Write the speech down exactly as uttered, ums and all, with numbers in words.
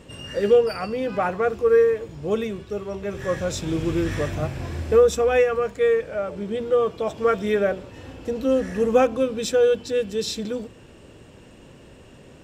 এবং আমি বারবার করে বলি উত্তরবঙ্গের কথা, শিলিগুড়ির কথা, এবং সবাই আমাকে বিভিন্ন তকমা দিয়ে দেন। কিন্তু দুর্ভাগ্যের বিষয় হচ্ছে যে শিলিগুড়ি